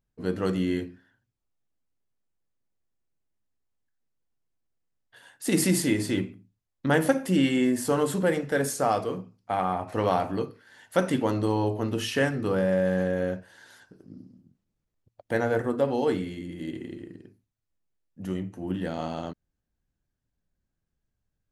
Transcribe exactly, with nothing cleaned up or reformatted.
Vedrò di... Sì, sì, sì, sì, ma infatti sono super interessato a provarlo. Infatti quando, quando scendo e appena verrò da voi, giù in Puglia.